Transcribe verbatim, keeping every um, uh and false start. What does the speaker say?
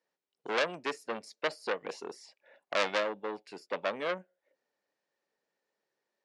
Long-distance bus services are available to Stavanger.